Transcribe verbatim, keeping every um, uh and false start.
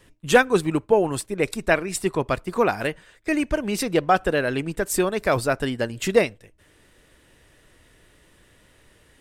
Django sviluppò uno stile chitarristico particolare che gli permise di abbattere la limitazione causatagli dall'incidente.